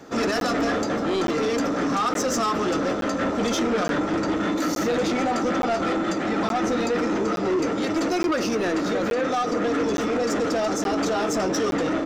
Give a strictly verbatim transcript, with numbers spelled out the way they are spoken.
ये रह जाता है, ये एक हाथ से साफ हो जाता है, फिनिशिंग में आ जाती है। ये मशीन हम खुद बनाते हैं, ये बाहर से लेने की ज़रूरत नहीं है। ये कितने की मशीन है? डेढ़ लाख रुपए की मशीन है, इसके चार सात चार सांचे होते हैं।